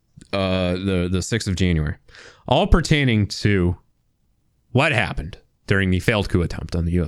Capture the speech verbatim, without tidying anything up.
uh, the, the sixth of January, all pertaining to what happened during the failed coup attempt on the